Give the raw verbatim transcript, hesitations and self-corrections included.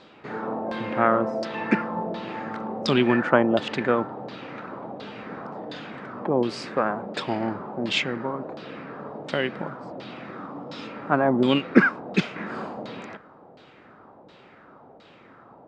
in Paris. There's only one train left to go. Goes uh, Caen and Cherbourg ferry ports, and everyone